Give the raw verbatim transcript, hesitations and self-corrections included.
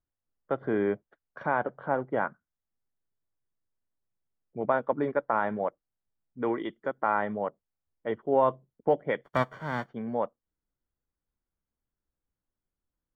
ก็คือฆ่าฆ่าทุกอย่างหมู่บ้านกอบลินก็ตายหมดดูอิดก็ตายหมดไอ้พวกพวกเห็ดก็ฆ่าทิ้งหมด